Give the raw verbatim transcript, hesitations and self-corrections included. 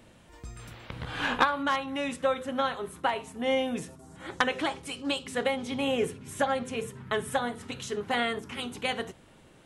Our main news story tonight on Space News. An eclectic mix of engineers, scientists and science fiction fans came together to